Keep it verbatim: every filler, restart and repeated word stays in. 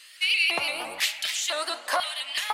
Don't sugarcoat it now.